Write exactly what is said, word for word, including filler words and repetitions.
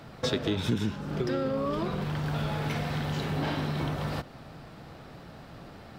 Shaky. Two.